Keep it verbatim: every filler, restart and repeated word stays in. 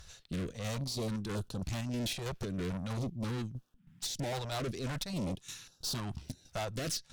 you know, eggs and uh, companionship and uh, no no small amount of entertainment. So uh, that's